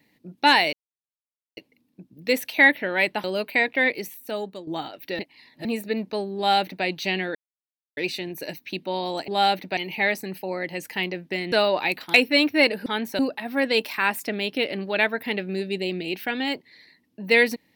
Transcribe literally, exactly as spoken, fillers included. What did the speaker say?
But this character, right, the Willow character, is so beloved. And he's been beloved by generations of people, loved by, and Harrison Ford has kind of been so iconic. I think that Han Solo, whoever they cast to make it and whatever kind of movie they made from it, there's